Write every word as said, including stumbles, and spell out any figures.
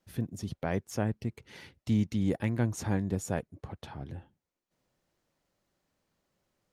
finden sich beidseitig die die Eingangshallen der Seitenportale.